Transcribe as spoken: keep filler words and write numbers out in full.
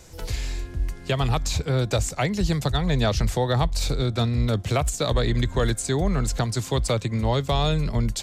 Ja, man hat äh, das eigentlich im vergangenen Jahr schon vorgehabt, äh, dann äh, platzte aber eben die Koalition und es kam zu vorzeitigen Neuwahlen und